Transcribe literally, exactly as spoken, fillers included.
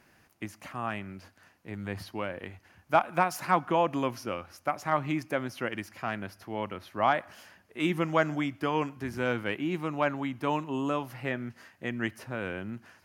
is kind in this way. That, that's how God loves us. That's how he's demonstrated his kindness toward us, right? Even when we don't deserve it, even when we don't love him in return,